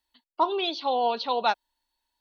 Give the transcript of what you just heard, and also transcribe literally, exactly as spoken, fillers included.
ต้องมีโชว์ โชว์แบบ